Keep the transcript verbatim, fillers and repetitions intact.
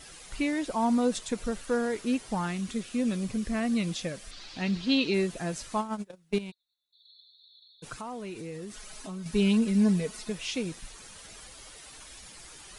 appears almost to prefer equine to human companionship, and he is as fond of being the collie is of being in the midst of sheep.